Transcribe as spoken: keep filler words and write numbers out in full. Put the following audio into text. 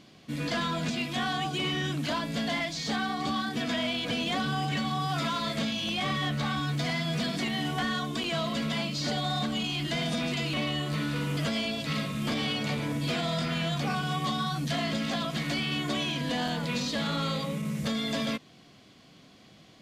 Don't you know you've got the best show on the radio? You're on the air from ten till two, and we always make sure we listen to you. Nick, Nick, you're a real pro on thirty top fifteen. We love your show.